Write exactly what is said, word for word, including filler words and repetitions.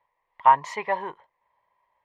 Brandsikkerhed